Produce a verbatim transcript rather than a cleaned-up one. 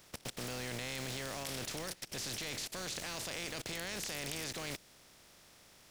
a familiar name here on the tour. This is Jake's first Alpha eight appearance, and he is going